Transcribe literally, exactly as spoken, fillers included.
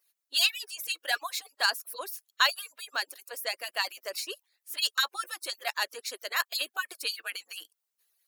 AVGC promotion task force, ఐఎండ్బీ మంత్రిత్వ శాఖ కార్యదర్శి శ్రీ అపూర్వ చంద్ర అధ్యక్షతన ఏర్పాటు చేయబడింది.